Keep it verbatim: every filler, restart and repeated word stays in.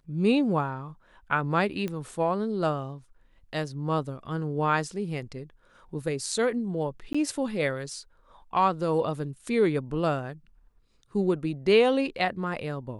Meanwhile, I might even fall in love, as mother unwisely hinted, with a certain more peaceful heiress, although of inferior blood, who would be daily at my elbow.